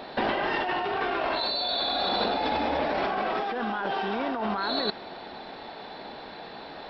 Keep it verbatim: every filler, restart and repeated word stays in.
Se Martín, no mames.